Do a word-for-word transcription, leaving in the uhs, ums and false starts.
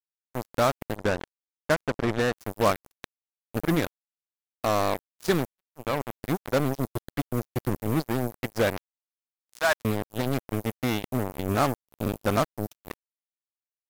стаж и так далее. Как-то проявляется важность. Например, всем да, уже период, когда нужно поступить в институт, и мы сдаем экзамен. Экзамен для некоторых детей, ну, и нам, и для нас,